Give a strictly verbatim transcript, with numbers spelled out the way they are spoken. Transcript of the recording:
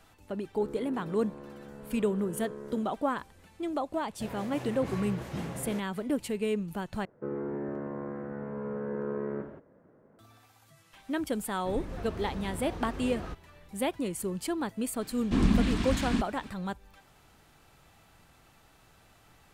và bị cô tiễn lên bảng luôn. Fido nổi giận tung bão quạ, nhưng bão quạ chỉ vào ngay tuyến đầu của mình. Senna vẫn được chơi game và thoải. năm chấm sáu gặp lại nhà Z ba tia. Z nhảy xuống trước mặt Miss Fortune và bị cô cho bão đạn thẳng mặt.